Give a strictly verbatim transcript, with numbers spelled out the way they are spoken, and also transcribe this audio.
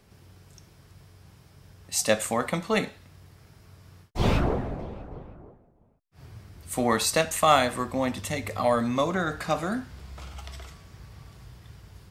Step four complete. For step five, we're going to take our motor cover